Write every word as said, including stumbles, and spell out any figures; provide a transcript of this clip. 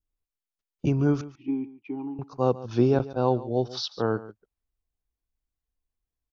He moved to German club VfL Wolfsburg.